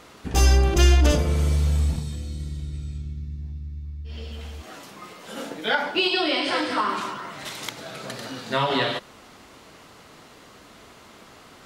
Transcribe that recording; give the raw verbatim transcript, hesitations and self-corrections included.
运动员上场。然后也。